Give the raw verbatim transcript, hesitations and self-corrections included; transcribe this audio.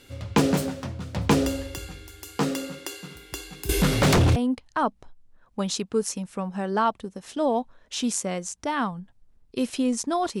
Up. When she puts him from her lap to the floor, she says down. If he is naughty,